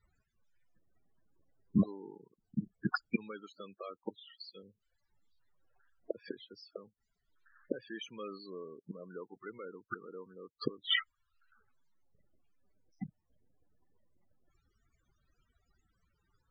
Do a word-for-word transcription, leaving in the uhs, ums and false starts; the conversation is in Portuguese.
no, no meio dos tentáculos, sim. É fixe esse filme. É fixe, mas uh, não é melhor que o primeiro. O primeiro é o melhor de todos.